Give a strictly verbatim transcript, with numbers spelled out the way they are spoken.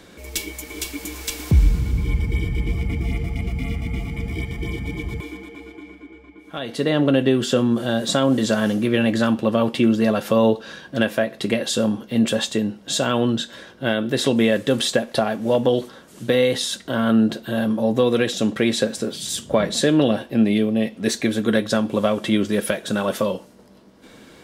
Hi, today I'm going to do some uh, sound design and give you an example of how to use the L F O and effect to get some interesting sounds. Um, this will be a dubstep type wobble bass, and um, although there is some presets that's quite similar in the unit, this gives a good example of how to use the effects in L F O.